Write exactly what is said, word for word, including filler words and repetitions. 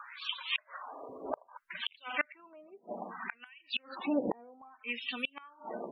So after a few minutes, a nice roasting aroma is coming out.